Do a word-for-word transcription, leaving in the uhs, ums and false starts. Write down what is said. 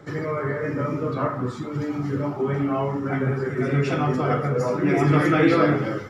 In terms of not misusing, you know, going out and there is a restriction also happens.